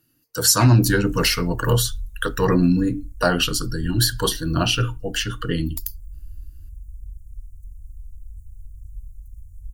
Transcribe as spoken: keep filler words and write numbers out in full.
Это в самом деле большой вопрос, которым мы также задаемся после наших общих прений.